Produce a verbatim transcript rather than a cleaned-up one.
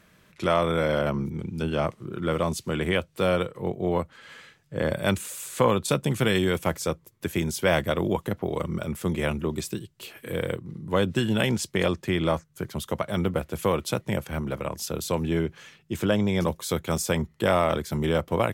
eh, nya leveransmöjligheter och, och eh, en förutsättning för det är ju faktiskt att det finns vägar att åka på, en, en fungerande logistik. Eh, vad är dina inspel till att liksom, skapa ännu bättre förutsättningar för hemleveranser som ju i förlängningen också kan sänka liksom, miljöpåverkan?